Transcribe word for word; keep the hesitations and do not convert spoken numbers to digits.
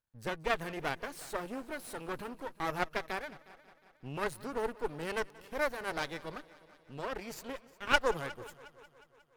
जग्गाधनीबाट सहयोग र सङ्गठनको अभावका कारण मजदुरहरूको मेहनत खेर जान लागेकोमा म रिसले आगो भएको छु।